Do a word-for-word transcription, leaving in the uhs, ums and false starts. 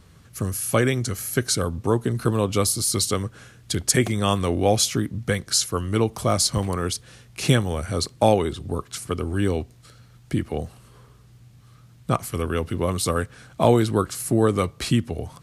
From fighting to fix our broken criminal justice system to taking on the Wall Street banks for middle-class homeowners, Kamala has always worked for the real people. Not for the real people, I'm sorry. Always worked for the people.